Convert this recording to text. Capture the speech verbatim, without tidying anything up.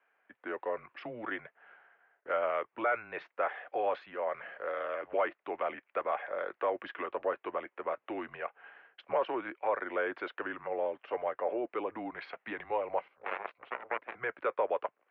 joka on suurin ää, lännestä Aasiaan ää, vaihtovälittävä, ää, tai opiskelijoita vaihtovälittävä toimija. Sitten mä soitin Harrille, ja itse asiassa kävin, me ollaan ollut samaan aikaan H P:lla duunissa, pieni maailma. Meidän pitää tavata.